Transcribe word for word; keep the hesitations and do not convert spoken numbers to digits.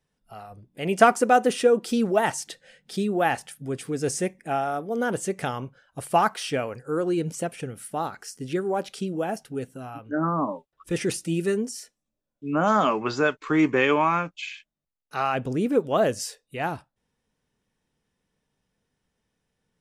Um, and he talks about the show Key West, Key West, which was a sick, uh, well, not a sitcom, a Fox show, an early inception of Fox. Did you ever watch Key West with um, no. Fisher Stevens? No. Was that pre-Baywatch? Uh, I believe it was. Yeah.